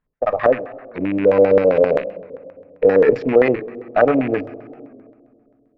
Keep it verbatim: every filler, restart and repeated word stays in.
على حاجه ال- آه، اسمه ايه؟ انا من